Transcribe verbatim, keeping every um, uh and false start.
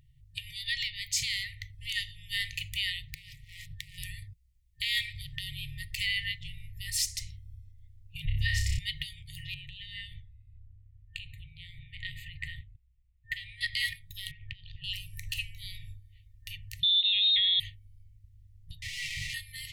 Omwaka alip acel mia abungwen ki pyera aboro en odonjo i Makerere University. University madong ori loyo kiko nyak me Afrika kama en okwano lim ki ng'om pi puonjo